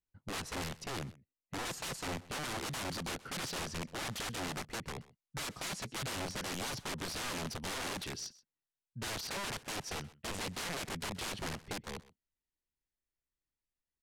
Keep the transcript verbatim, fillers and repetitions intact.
Verse eighteen. He lists also general idioms about criticizing or judging other people. They are classic idioms that are used by Brazilians of all ages. They are somewhat offensive, as they don't make a good judgment of people.